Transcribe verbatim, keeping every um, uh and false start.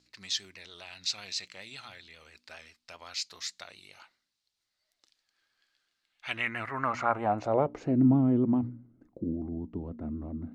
ihmisyydellään sai sekä ihailijoita että vastustajia. Hänen runosarjansa Lapsen maailma kuuluu tuotannon